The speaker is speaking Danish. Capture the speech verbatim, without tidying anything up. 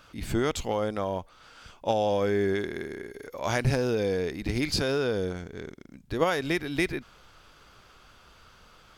i førertrøjen, og, og, øh, og han havde øh, i det hele taget, øh, det var lidt, lidt et